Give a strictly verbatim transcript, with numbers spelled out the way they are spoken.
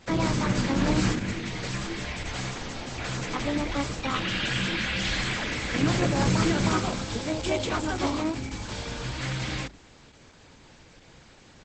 あらあら、寒い。危なかった。今のどうしたのだ。気づいていたのかな。